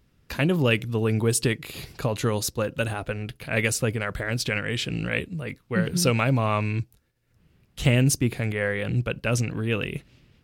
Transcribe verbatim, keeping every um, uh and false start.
kind of like the linguistic cultural split that happened, I guess, like in our parents' generation, right? Like where, mm-hmm. so my mom can speak Hungarian, but doesn't really.